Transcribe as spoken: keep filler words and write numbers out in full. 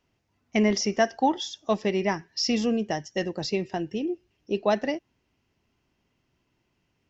En el citat curs oferirà sis unitats d'educació infantil i quatre